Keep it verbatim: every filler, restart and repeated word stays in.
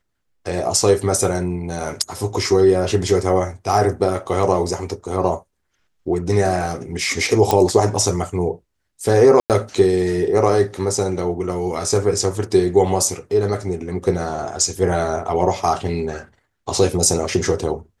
آه، اصيف مثلا، آه، افك شويه، اشم شويه هوا. انت عارف بقى القاهره وزحمه القاهره، والدنيا مش مش حلوه خالص، واحد اصلا مخنوق. فايه رايك ايه رايك مثلا لو لو اسافر سافرت جوه مصر، ايه الاماكن اللي ممكن اسافرها او اروحها عشان اصيف مثلا او اشم شويه هوا؟